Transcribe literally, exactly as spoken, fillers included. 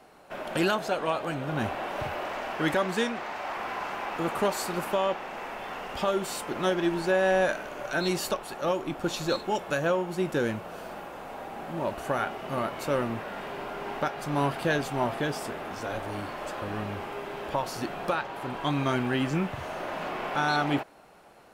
He loves that right wing, doesn't he? Here he comes in with a cross to the far post, but nobody was there, and he stops it. Oh, he pushes it up. What the hell was he doing? What a prat. Alright, Thuram back to Marquez. Marquez to Xavi. Thuram passes it back for an unknown reason. And we